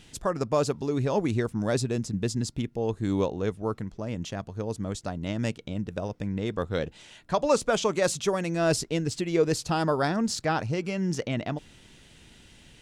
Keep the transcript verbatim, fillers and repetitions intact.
As part of the buzz at Blue Hill, we hear from residents and business people who live, work, and play in Chapel Hill's most dynamic and developing neighborhood. A couple of special guests joining us in the studio this time around, Scott Higgins and Emily.